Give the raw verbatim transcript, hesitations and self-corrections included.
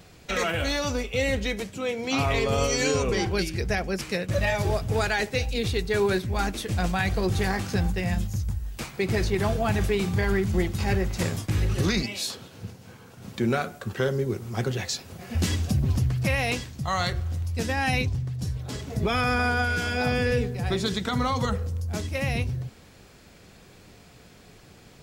I can right feel the energy between me I and you, you. Baby. Was good. That was good. Now, what I think you should do is watch a Michael Jackson dance, because you don't want to be very repetitive. Please, do not compare me with Michael Jackson. Okay. All right. Good night. Bye. Appreciate you coming over. Okay.